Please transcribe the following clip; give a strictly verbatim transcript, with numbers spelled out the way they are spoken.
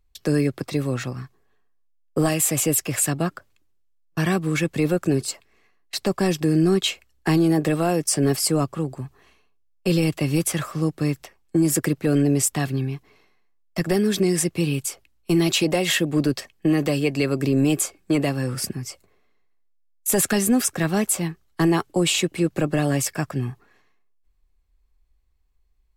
Что ее потревожило? Лай соседских собак? Пора бы уже привыкнуть, что каждую ночь они надрываются на всю округу. Или это ветер хлопает незакрепленными ставнями. Тогда нужно их запереть, иначе и дальше будут надоедливо греметь, не давая уснуть. Соскользнув с кровати, она ощупью пробралась к окну.